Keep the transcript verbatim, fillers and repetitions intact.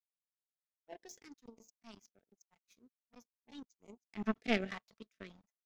Workers entering the space for inspection, maintenance and repair had to be trained.